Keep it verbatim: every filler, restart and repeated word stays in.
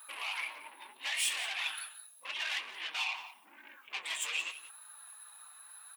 但是我就让你知道，我跟谁